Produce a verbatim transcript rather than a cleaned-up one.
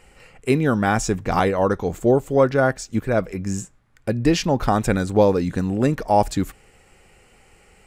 In your massive guide article for floor jacks, you could have ex additional content as well that you can link off to